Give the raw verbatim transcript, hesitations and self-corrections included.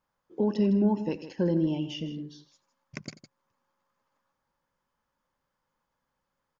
Automorphic collineations